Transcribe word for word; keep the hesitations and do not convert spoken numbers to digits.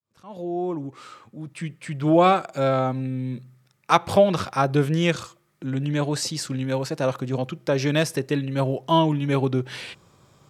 un rôle où, où tu, tu dois euh, apprendre à devenir le numéro six ou le numéro sept alors que durant toute ta jeunesse, tu étais le numéro un ou le numéro deux.